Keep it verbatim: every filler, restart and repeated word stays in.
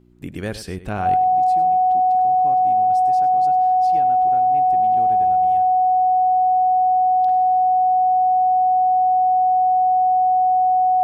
di diverse età e condizioni, tutti concordi in una stessa cosa, sia naturalmente migliore della mia.